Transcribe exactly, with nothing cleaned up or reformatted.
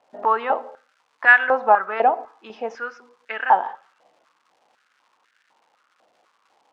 Podio, Carlos Barbero y Jesús Herrada.